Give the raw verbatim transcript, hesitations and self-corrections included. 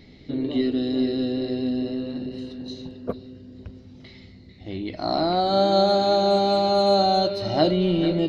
گرفت. هیئت حریم